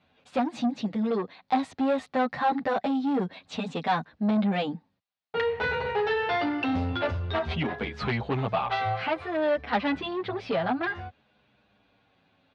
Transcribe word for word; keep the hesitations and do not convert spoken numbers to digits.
详情请登录 s b s dot com dot a u 前斜杠 mentoring。又被催婚了吧？孩子考上精英中学了吗？